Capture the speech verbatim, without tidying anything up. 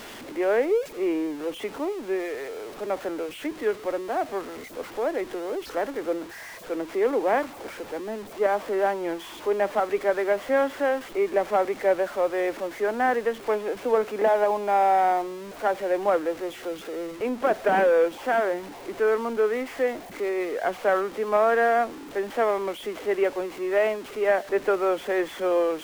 hoy y los chicos de, conocen los sitios por andar, por, por fuera y todo eso. Claro que con, conocí el lugar perfectamente. Ya hace años fue una fábrica de gaseosas y la fábrica dejó de funcionar y después estuvo alquilada una casa de muebles de estos eh, impactados, ¿saben? Y todo el mundo dice que hasta la última hora pensábamos si sería coincidencia de todos esos